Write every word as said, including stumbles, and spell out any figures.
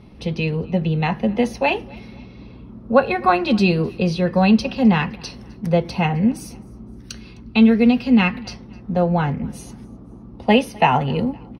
to do the V method this way. What you're going to do is you're going to connect the tens and you're going to connect the ones. Place value